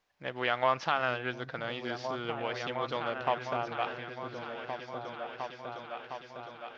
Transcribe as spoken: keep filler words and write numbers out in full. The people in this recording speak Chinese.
那部《阳光灿烂的日子》可能一直是我心目中的 top 三吧。